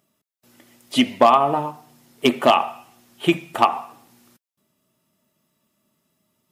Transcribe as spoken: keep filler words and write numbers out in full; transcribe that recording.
Cibala Eka Hikka.